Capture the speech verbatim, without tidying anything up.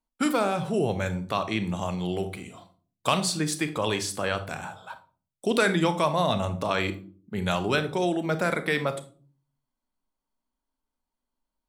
Hyvää huomenta, Inhan lukio. Kanslisti Kalistaja täällä. Kuten joka maanantai, minä luen koulumme tärkeimmät